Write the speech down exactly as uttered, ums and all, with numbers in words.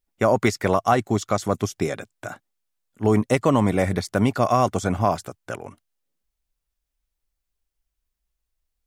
ja opiskella aikuiskasvatustiedettä. Luin Ekonomilehdestä Mika Aaltosen haastattelun.